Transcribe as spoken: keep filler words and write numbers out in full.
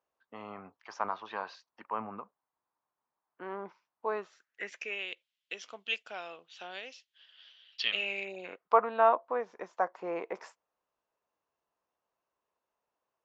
em, que están asociadas a este tipo de mundo? Mm, pues es que es complicado, ¿sabes? Sí, Eh, por un lado, pues está que ex-